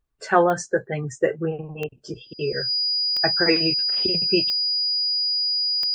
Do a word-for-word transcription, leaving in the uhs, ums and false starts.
tell us the things that we need to hear. I pray you keep each